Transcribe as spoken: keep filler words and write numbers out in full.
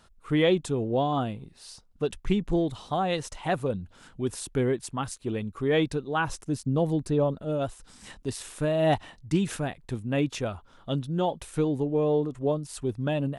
Creator wise, that peopled highest heaven with spirits masculine, create at last this novelty on earth, this fair defect of nature, and not fill the world at once with men and